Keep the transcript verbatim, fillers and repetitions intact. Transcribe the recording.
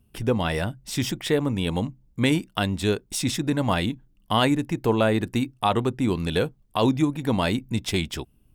ഖിതമായ ശിശുക്ഷേമ നിയമം മെയ് അഞ്ച് ശിശുദിനമായി ആയിരത്തി തൊള്ളായിരത്തി അറുപത്തിയൊന്നില് ഔദ്യോഗികമായി നിശ്ചയിച്ചു.